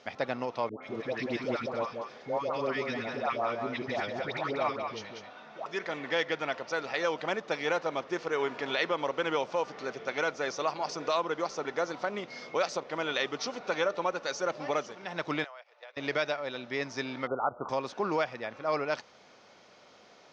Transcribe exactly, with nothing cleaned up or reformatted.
محتاجه النقطه بتيجي التقدير كان جيد جدا يا كابتن سيد الحقيقه. وكمان التغييرات لما بتفرق، ويمكن اللعيبه لما ربنا بيوفقوا في التغييرات زي صلاح محسن، ده امر بيحسب للجهاز الفني ويحسب كمان للعيبه. بتشوف التغييرات ومدى تاثيرها في مباراه زي ان احنا كلنا واحد، يعني اللي بدا ولا اللي بينزل ما بيلعبش خالص، كل واحد يعني في الاول والاخر